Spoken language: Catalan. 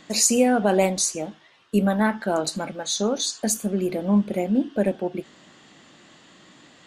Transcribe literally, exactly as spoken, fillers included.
Exercia a València i manà que els marmessors establiren un premi per a publicar.